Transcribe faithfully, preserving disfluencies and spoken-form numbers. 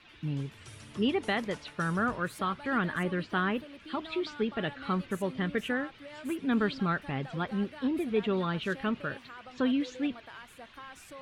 needs. Need a bed that's firmer or softer on either side? Helps you sleep at a comfortable temperature? Sleep Number smart beds let you individualize your comfort, so you sleep